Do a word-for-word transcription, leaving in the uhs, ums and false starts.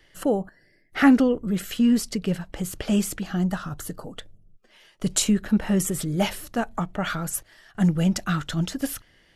For Handel refused to give up his place behind the harpsichord. The two composers left the opera house and went out onto the square.